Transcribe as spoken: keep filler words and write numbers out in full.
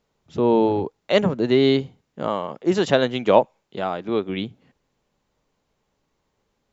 So end of the day uh it's a challenging job, yeah, I do agree.